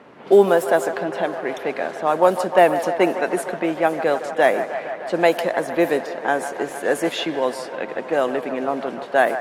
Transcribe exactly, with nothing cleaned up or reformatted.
almost as a contemporary figure. So I wanted them to think that this could be a young girl today, to make it as vivid as, as, as if she was a, a girl living in London today.